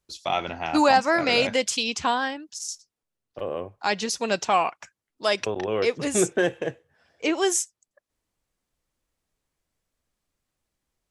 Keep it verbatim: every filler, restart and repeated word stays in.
was five and a half. Whoever made the tea times. Uh-oh. I just want to talk. Like oh, Lord. it was, it was.